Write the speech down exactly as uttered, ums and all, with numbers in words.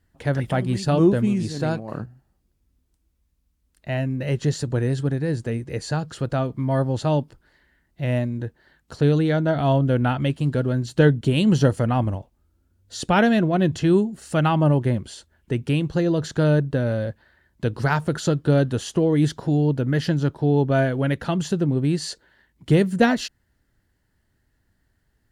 Kevin Feige's help. Their movies suck. Anymore. And it just, what it is, what it is. They, it sucks without Marvel's help. And clearly on their own, they're not making good ones. Their games are phenomenal. Spider-Man one and two, phenomenal games. The gameplay looks good. The, the graphics look good. The story's cool. The missions are cool. But when it comes to the movies, give that sh-